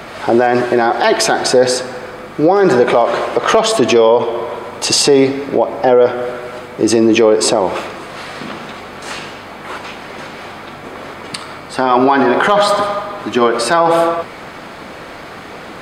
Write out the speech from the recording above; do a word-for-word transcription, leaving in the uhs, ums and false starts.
And then in our x-axis, wind the clock across the jaw to see what error is in the jaw itself. So I'm winding across the jaw itself.